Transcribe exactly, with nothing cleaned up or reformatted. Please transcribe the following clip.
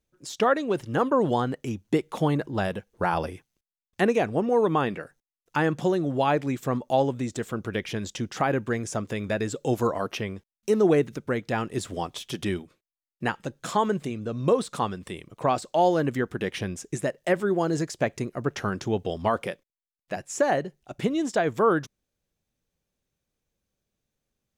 starting with number one, a Bitcoin-led rally. And again, one more reminder, I am pulling widely from all of these different predictions to try to bring something that is overarching in the way that the breakdown is wont to do. Now, the common theme, the most common theme across all end of year predictions is that everyone is expecting a return to a bull market. That said, opinions diverge